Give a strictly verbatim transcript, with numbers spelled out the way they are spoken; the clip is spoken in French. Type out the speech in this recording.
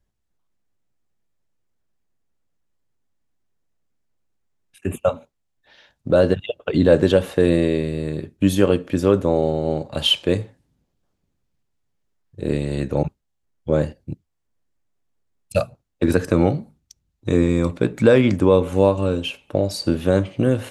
C'est ça. Bah, d'ailleurs, il a déjà fait plusieurs épisodes en H P. Et donc, ouais, ça. Exactement. Et en fait, là, il doit avoir, euh, je pense, vingt-neuf